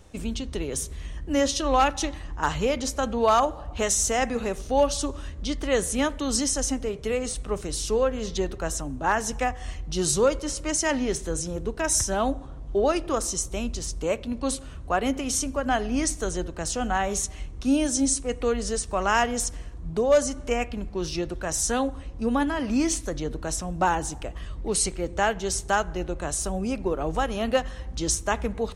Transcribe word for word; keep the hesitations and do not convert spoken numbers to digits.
e vinte e três. Neste lote, a rede estadual recebe o reforço de trezentos e sessenta e três professores de educação básica, dezoito especialistas em educação, oito assistentes técnicos, quarenta e cinco analistas educacionais, quinze inspetores escolares, doze técnicos de educação e uma analista de educação básica. O secretário de Estado de Educação, Igor Alvarenga, destaca a importância